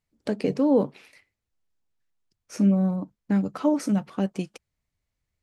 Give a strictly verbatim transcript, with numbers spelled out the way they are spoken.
だけど、その、なんかカオスなパーティーって